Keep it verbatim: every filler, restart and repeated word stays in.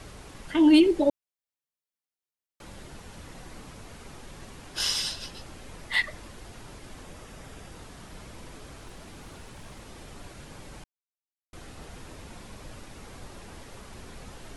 Hay người yêu tôi.